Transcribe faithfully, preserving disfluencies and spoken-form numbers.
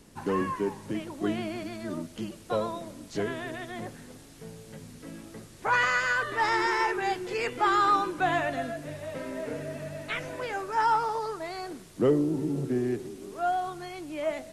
Know that big wheel keep on turning. Proud Mary keep on burning. And we're rolling. Rolling. Rolling, yeah.